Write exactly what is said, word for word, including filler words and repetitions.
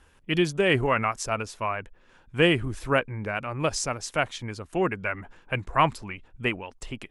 It is they who are not satisfied, they who threaten that unless satisfaction is afforded them, and promptly, they will take it.